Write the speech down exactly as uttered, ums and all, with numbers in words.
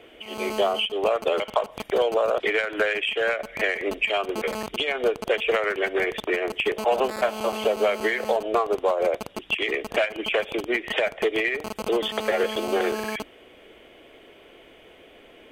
danışıqlar da faktiki olarak irəliləyişə e, imkanı verir. Yenə də təkrar eləmək istəyirəm ki, onun əsas səbəbi ondan ibarətdir ki, təhlükəsizlik sətiri Rusiya tərəfindən